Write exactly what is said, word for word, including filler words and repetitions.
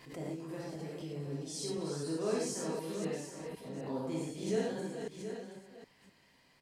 Tu as découvert avec l'émission The Voice en des épisodes.